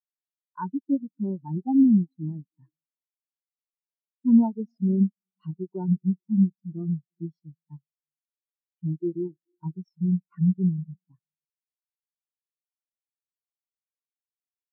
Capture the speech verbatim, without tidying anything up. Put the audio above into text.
아기 때부터 말장난을 좋아했다. 상우 아저씨는 바둑왕 이창호처럼 예시였다. 별개로 아저씨는 당구만 했다.